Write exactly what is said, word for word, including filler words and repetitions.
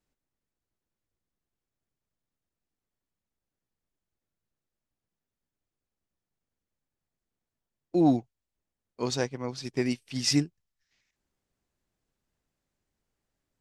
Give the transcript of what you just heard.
Uh, o sea que me pusiste difícil.